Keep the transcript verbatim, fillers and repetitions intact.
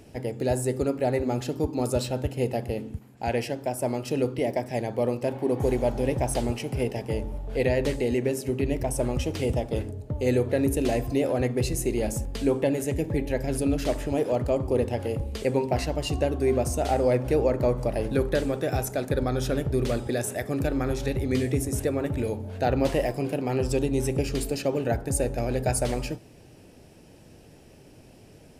থাকে, প্লাস যে কোনো প্রাণীর মাংস খুব মজার সাথে খেয়ে থাকে। আর এসব কাঁচা মাংস লোকটি একা খায় না, বরং তার পুরো পরিবার ধরে কাঁচা মাংস খেয়ে থাকে। এরা এদের ডেইলি বেস রুটিনে কাঁচা মাংস খেয়ে থাকে। এই লোকটা নিজের লাইফ নিয়ে অনেক বেশি সিরিয়াস। লোকটা নিজেকে ফিট রাখার জন্য সবসময় ওয়ার্কআউট করে থাকে এবং পাশাপাশি তার দুই বাচ্চা আর ওয়াইফকেও ওয়ার্কআউট করায়। লোকটার মতে আজকালকার মানুষ অনেক দুর্বল, প্লাস এখনকার মানুষদের ইমিউনিটি সিস্টেম অনেক লো। তার মতে এখনকার মানুষ যদি নিজেকে সুস্থ সবল রাখতে চায় তাহলে কাঁচা মাংস